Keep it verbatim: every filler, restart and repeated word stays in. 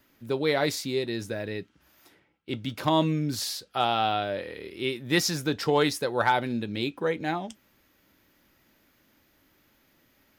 the way I see it is that it it becomes uh, it, this is the choice that we're having to make right now.